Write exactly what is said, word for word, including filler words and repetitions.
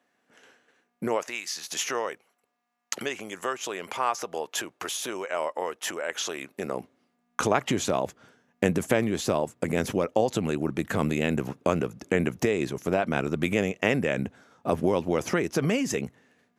northeast is destroyed, making it virtually impossible to pursue or, or to actually, you know, collect yourself and defend yourself against what ultimately would become the end of, end of, end of days, or for that matter, the beginning and end of World War Three. It's amazing